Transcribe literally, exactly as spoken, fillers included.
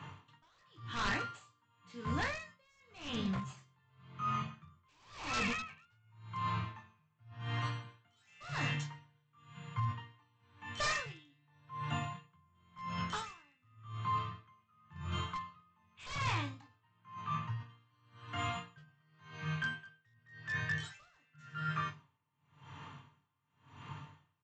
Heart, to learn their names. Head, foot, belly, arm, hand, foot,